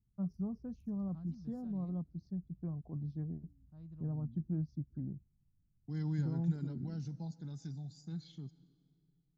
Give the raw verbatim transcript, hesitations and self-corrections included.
Ah, sinon, c'est chiant, la हाँ जी poussière, mais avec la poussière, tu peux encore digérer et la voiture peut circuler. Oui, oui, avec Donc, la, la- euh, ouais, je pense que la saison sèche,